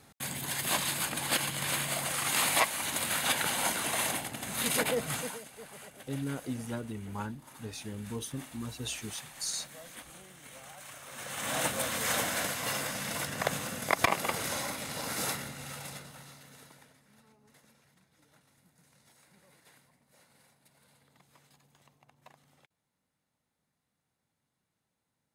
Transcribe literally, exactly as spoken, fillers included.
Es la isla de Man, nació en Boston, Massachusetts.